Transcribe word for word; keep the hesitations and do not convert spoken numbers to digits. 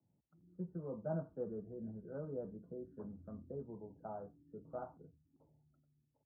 Cicero benefited in his early education from favorable ties to Crassus.